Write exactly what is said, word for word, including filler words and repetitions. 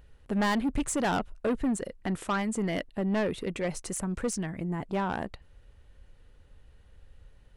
The man who picks it up opens it and finds in it a note addressed to some prisoner in that yard.